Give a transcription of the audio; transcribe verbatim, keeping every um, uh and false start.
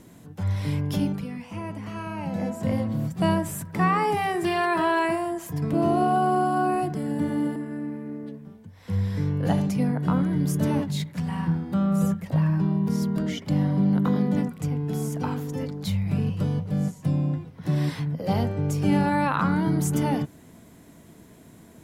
Keep your head high as if the sky is your highest border. Let your arms touch clouds, clouds push down on the tips of the trees. Let your arms touch